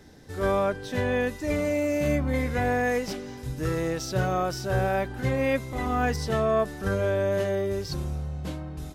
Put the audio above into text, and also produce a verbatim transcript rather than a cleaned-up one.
God, today we raise this our sacrifice of praise.